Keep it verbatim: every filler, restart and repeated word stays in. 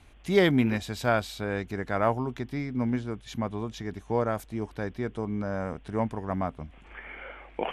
Τι έμεινε σε εσάς, κύριε Καράγλου, και τι νομίζετε ότι σηματοδότησε για τη χώρα αυτή η οχταετία των ε, τριών προγραμμάτων?